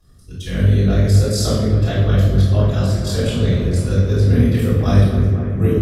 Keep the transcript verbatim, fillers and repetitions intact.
the journey. And I guess that's something to take away from this podcast exceptionally, is that there's many different ways with real